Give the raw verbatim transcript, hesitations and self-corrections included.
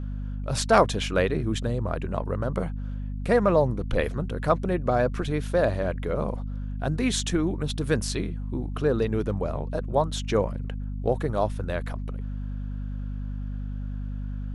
A stoutish lady, whose name I do not remember, came along the pavement, accompanied by a pretty fair-haired girl, and these two, Mister Vincey, who clearly knew them well, at once joined, walking off in their company.